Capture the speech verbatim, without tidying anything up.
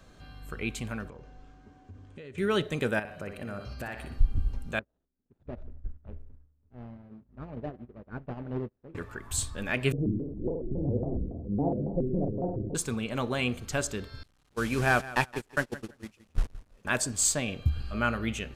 for eighteen hundred gold. If you really think of that like in a vacuum, that's expected. Right? Um, not only that, you get, like I've dominated later creeps, and that gives you consistently in a lane contested where you have active tranquil regen. That's insane amount of regen.